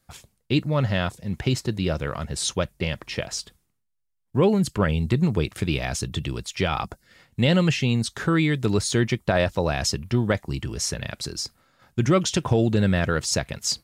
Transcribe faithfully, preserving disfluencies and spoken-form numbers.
ate one half, and pasted the other on his sweat-damp chest. Roland's brain didn't wait for the acid to do its job. Nanomachines couriered the lysergic diethyl acid directly to his synapses. The drugs took hold in a matter of seconds.